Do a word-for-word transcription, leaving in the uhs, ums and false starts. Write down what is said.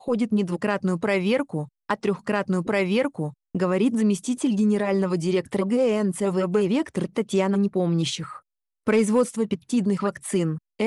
входит не двукратную проверку, а трехкратную проверку, говорит заместитель генерального директора гэ эн цэ вэ бэ «Вектор» Татьяна Непомнящих. Производство пептидных вакцин